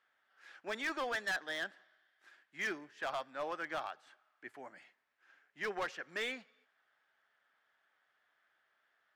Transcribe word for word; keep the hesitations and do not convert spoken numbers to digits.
When you go in that land, you shall have no other gods before me. You worship me